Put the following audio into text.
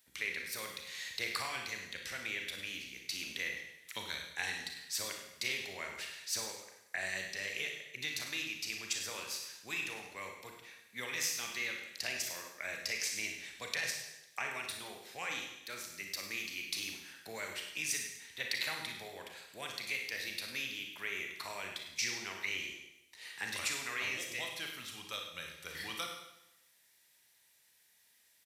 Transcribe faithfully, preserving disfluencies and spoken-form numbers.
played him. So they called him the Premier Intermediate team then. Okay. And so they go out. So uh, the, the intermediate team, which is us, we don't go out. But your listener there, thanks for uh, texting in. But that's, I want to know, why doesn't the intermediate team go out? Is it that the county board want to get that intermediate grade called Junior A? And the right. Junior A is... What, what difference would that make then? Would that...